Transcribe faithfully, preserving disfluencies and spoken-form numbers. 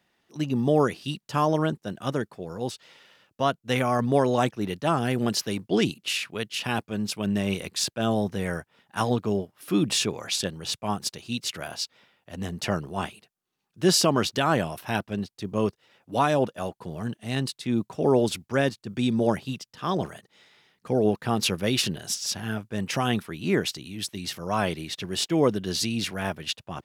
more heat tolerant than other corals, but they are more likely to die once they bleach, which happens when they expel their algal food source in response to heat stress and then turn white. This summer's die-off happened to both wild elkhorn and to corals bred to be more heat tolerant. Coral conservationists have been trying for years to use these varieties to restore the disease-ravaged population.